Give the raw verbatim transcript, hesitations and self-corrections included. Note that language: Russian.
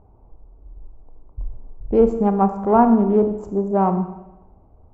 песня москва не верит слезам.